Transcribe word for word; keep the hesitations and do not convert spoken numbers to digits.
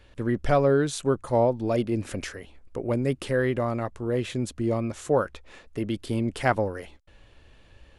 The repellers were called light infantry, but when they carried on operations beyond the fort, they became cavalry.